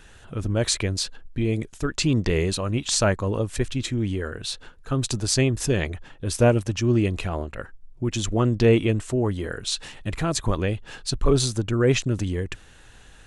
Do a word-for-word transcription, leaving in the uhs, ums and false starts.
of the Mexicans being thirteen days on each cycle of fifty-two years comes to the same thing as that of the Julian calendar, which is one day in four years, and consequently supposes the duration of the year to